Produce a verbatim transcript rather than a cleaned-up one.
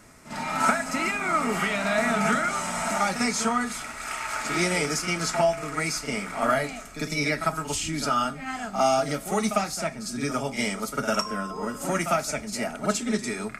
Back to you, B N A and Drew. All right, thanks, George. So B N A, this game is called the race game, all right? Good thing you got comfortable shoes on. Uh, you have forty-five seconds to do the whole game. Let's put that up there on the board. forty-five seconds, yeah. What you're going to do